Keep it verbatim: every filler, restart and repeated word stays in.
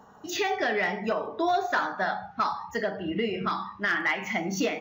一千个人有多少的哈、哦、这个比率哈、哦，那来呈现。